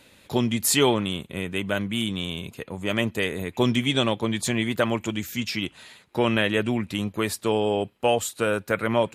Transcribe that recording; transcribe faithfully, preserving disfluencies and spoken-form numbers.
condizioni eh, dei bambini che ovviamente eh, condividono condizioni di vita molto difficili con gli adulti in questo post terremoto.